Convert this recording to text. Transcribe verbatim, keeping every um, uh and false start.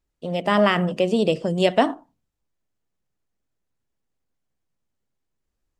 thì người ta làm những cái gì để khởi nghiệp á?